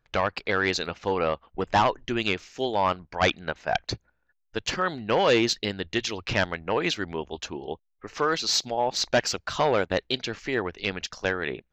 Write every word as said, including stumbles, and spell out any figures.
dark areas in a photo without doing a full-on brighten effect. The term noise in the digital camera noise removal tool refers to small specks of color that interfere with image clarity.